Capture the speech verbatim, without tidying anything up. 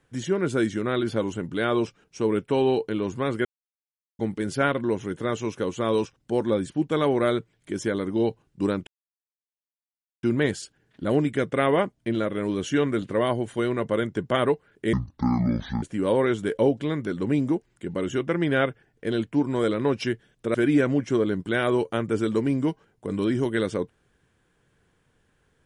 Condiciones adicionales a los empleados, sobre todo en los más grandes, para compensar los retrasos causados por la disputa laboral que se alargó durante un mes. La única traba en la reanudación del trabajo fue un aparente paro entre los estibadores de Oakland del domingo, que pareció terminar en el turno de la noche. Transfería mucho del empleado antes del domingo, cuando dijo que las autoridades